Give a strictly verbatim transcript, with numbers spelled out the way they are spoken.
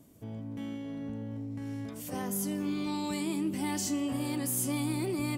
Faster than the wind, passion innocent,